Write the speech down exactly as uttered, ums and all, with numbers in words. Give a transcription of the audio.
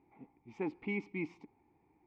He says, peace be still.